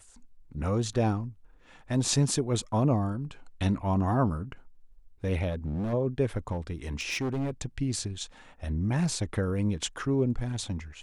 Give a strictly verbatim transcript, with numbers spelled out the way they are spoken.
depth, nose down, and since it was unarmed and unarmored, they had no difficulty in shooting it to pieces and massacring its crew and passengers.